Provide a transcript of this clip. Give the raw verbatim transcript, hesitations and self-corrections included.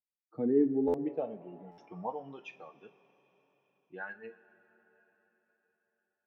Kaleyi bulan bir tane düzgün şutum var. Onu da çıkardı. Yani